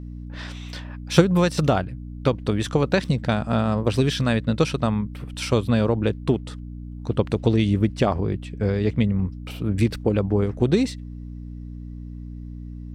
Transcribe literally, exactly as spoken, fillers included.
Що відбувається далі? Тобто військова техніка, важливіше навіть не те, що там, що з нею роблять тут, тобто коли її витягують, як мінімум, від поля бою кудись,